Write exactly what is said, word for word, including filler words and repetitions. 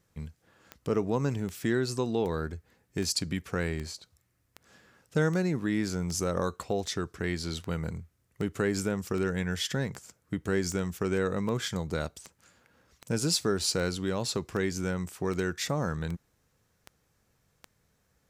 but a woman who fears the Lord is to be praised. There are many reasons that our culture praises women. We praise them for their inner strength. We praise them for their emotional depth. As this verse says, we also praise them for their charm and